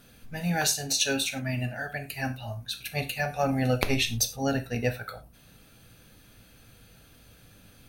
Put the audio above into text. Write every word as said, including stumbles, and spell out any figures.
Many residents chose to remain in urban kampongs, which made kampong relocations politically difficult.